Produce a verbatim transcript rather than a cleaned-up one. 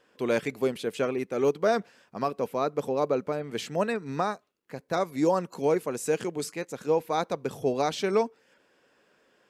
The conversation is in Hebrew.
אולי הכי גבוהים שאפשר להתעלות בהם. אמרת הופעת בכורה ב-אלפיים ושמונה, מה כתב יוהאן קרויף על סרחיו בוסקץ אחרי הופעת הבכורה שלו?